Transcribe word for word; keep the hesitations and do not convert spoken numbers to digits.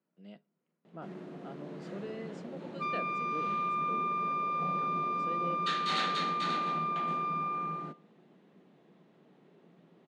ね。まあ、あの、それそのこと自体は別にどうでもいいんですけど、あの、それで